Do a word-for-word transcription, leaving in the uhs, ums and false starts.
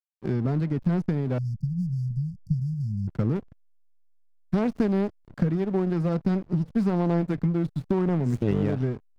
e, bence geçen seneyle alakalı. Her sene kariyeri boyunca zaten hiçbir zaman aynı takımda üst üste oynamamış. Öyle bir